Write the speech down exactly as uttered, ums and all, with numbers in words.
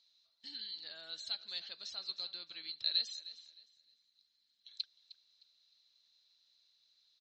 საქმე ეხება საზოგადოებრივ ინტერესს.